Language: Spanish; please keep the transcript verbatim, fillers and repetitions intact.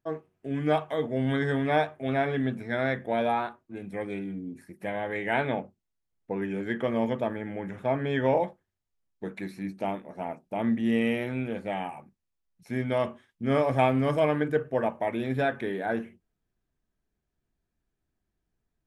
una, como dice, una, una alimentación adecuada dentro del sistema vegano. Porque yo sí conozco también muchos amigos, pues que sí están, o sea, están bien, o sea, sí, no, no, o sea, no solamente por apariencia que hay.